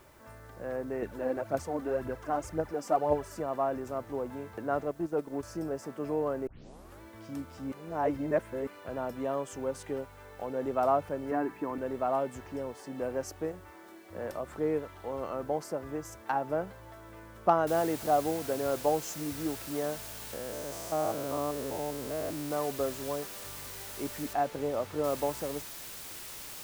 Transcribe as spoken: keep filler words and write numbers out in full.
Euh, le, le, la façon de, de transmettre le savoir aussi envers les employés. L'entreprise a grossi, mais c'est toujours un qui, qui a une ambiance où est-ce qu'on a les valeurs familiales puis on a les valeurs du client aussi. Le respect, euh, offrir un, un bon service avant, pendant les travaux, donner un bon suivi aux clients, euh, on a aux besoins, et puis après, offrir un bon service.